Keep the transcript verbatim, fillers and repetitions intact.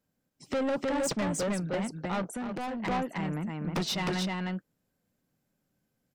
Fellow cast members Ben Oxenbould as Simon, the channel